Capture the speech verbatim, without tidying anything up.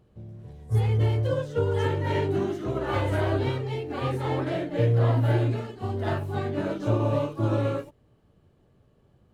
C'était toujours, c'était toujours les Olympiques, les Olympiques en veille d'autres fois de d'autres.